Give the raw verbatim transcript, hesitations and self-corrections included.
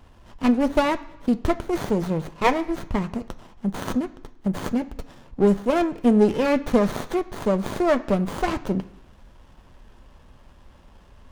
And with that he took the scissors out of his pocket and snipped and snipped, with them in the air till strips of silk and satin